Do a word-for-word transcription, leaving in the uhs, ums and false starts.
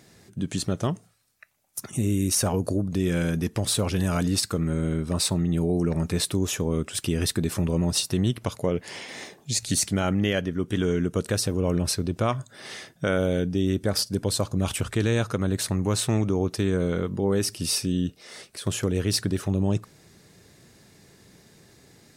depuis ce matin. Et ça regroupe des, euh, des penseurs généralistes comme euh, Vincent Mignereau ou Laurent Testo sur euh, tout ce qui est risque d'effondrement systémique, par quoi ce qui, ce qui m'a amené à développer le, le podcast et à vouloir le lancer au départ. Euh, des, pers- des penseurs comme Arthur Keller, comme Alexandre Boisson ou Dorothée euh, Broès qui, qui sont sur les risques d'effondrement économique.